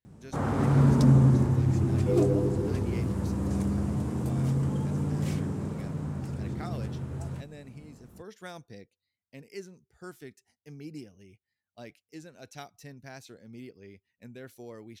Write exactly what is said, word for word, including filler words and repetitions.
Just ninety-eight percent at college, and then he's a first round pick and isn't perfect immediately, like isn't a top ten passer immediately, and therefore we